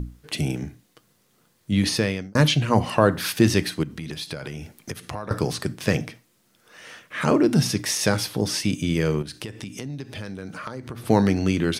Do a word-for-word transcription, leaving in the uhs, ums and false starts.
team, you say, imagine how hard physics would be to study if particles could think. How do the successful C E Os get the independent, high-performing leaders